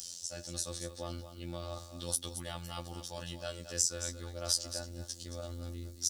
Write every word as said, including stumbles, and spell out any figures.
Сайта на София План има доста голям набор отворени данни, те са географски данни, такива, нали,